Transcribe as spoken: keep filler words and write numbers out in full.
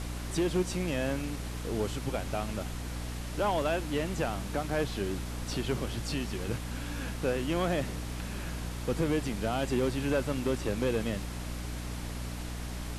杰出青年我是不敢当的，让我来演讲，刚开始其实我是拒绝的，对，因为我特别紧张，而且尤其是在这么多前辈的面前。